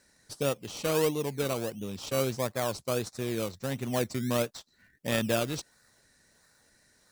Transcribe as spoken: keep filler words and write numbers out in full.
up the show a little bit. I wasn't doing shows like I was supposed to. I was drinking way too much, and uh, just